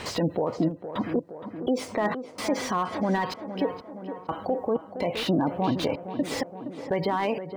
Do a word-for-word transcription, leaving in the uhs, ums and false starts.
important इस तरह से साफ होना चाहिए कि आपको कोई इन्फेक्शन ना पहुंचे, बजाय